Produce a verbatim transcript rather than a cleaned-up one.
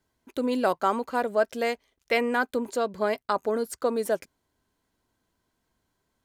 तुमी लोकां मुखार वतले तेन्ना तुमचो भंय आपुणूच कमी जातलो.